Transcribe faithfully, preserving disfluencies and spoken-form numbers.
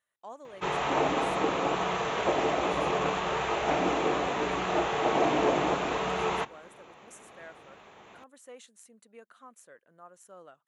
All the ladies was that with Missus Fairford, conversation seemed to be a concert and not a solo.